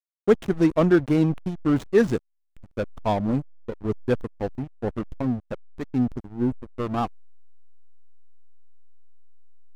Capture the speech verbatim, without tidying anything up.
"Which of the under gamekeepers is it?" she said calmly, but with difficulty, for her tongue kept sticking to the roof of her mouth.